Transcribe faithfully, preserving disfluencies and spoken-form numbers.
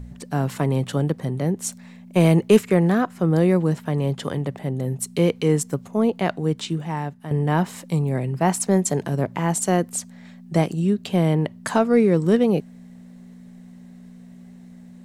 of financial independence. And if you're not familiar with financial independence, it is the point at which you have enough in your investments and other assets that you can cover your living expenses